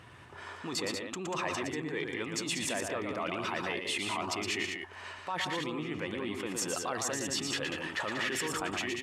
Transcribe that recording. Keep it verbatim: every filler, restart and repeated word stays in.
目前，中国海监编队仍继续在钓鱼岛领海内巡航监视。八十多名日本右翼分子二十三日清晨乘十艘船只